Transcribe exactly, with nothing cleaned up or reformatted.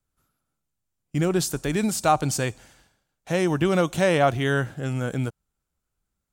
You notice that they didn't stop and say, hey, we're doing okay out here in the in the